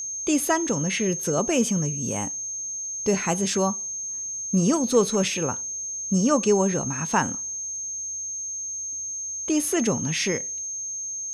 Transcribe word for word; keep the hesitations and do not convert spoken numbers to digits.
第三种呢是责备性的语言，对孩子说，你又做错事了，你又给我惹麻烦了。第四种呢是